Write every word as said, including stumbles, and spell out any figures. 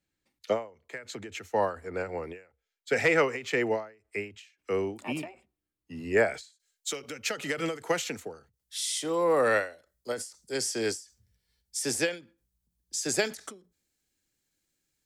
Oh, cats will get you far in that one, yeah. So Hayho, H A Y H O E. That's right. Yes. So uh, Chuck, you got another question for her? Sure. Let's. This is Sizent Sizentku.